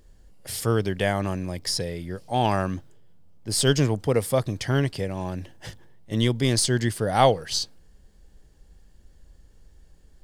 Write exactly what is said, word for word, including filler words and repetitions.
further down on, like, say, your arm, the surgeons will put a fucking tourniquet on, and you'll be in surgery for hours.